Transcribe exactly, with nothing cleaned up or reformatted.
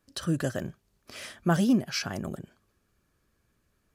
Trügerin. Marienerscheinungen.